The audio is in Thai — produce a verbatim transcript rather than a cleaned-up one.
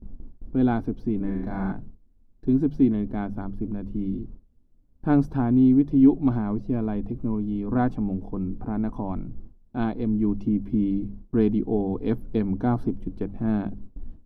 เวลา สิบสี่นาฬิกา ถึง สิบสี่นาฬิกาสามสิบนาที ทางสถานีวิทยุมหาวิทยาลัยเทคโนโลยีราชมงคลพระนคร อาร์ เอ็ม ยู ที พี Radio เอฟ เอ็ม เก้าสิบจุดเจ็ดห้า